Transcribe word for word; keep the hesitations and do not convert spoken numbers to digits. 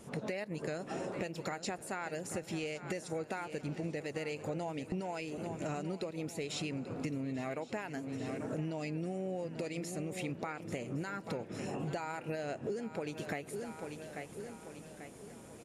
puternică pentru ca acea țară să fie dezvoltată din punct de vedere economic. Noi nu dorim să ieșim din Uniunea Europeană, noi nu dorim să nu fim parte NATO, dar în politica externă